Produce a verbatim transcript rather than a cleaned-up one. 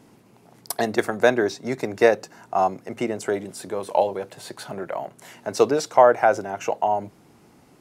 and different vendors, you can get um, impedance ratings that goes all the way up to six hundred ohm. And so this card has an actual ohm